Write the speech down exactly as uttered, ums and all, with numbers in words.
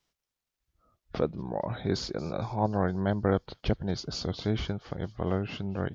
Furthermore, he is an honorary member of the Japanese Association for Evolutionary